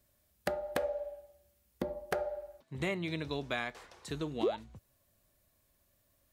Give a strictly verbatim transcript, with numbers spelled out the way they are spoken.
Then you're gonna go back to the one